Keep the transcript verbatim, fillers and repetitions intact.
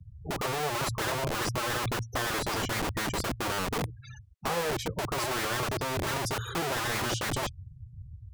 Ukazuje nas poziomu pozostałych rakiet stałego co zasięgu pięćset kilometrów, ale jak się okazuje, tutaj Niemcy chyba najwyższej części